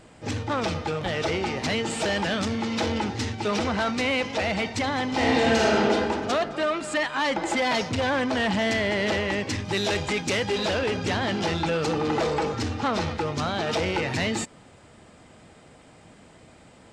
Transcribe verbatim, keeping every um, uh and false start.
हम तुम्हारे हैं सनम, तुम हमें पहचान लो, तुमसे अच्छा कौन है, दिलो जिगर लो जान लो, हम तुम्हारे हैं।